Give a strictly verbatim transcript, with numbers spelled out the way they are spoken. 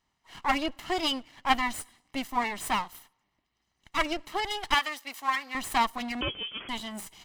Are you putting others before yourself? Are you putting others before yourself when you're making decisions